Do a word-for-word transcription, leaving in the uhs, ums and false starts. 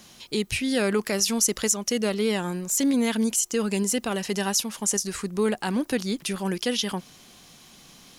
Et puis, euh, l'occasion s'est présentée d'aller à un séminaire mixité organisé par la Fédération française de football à Montpellier, durant lequel j'ai rencontré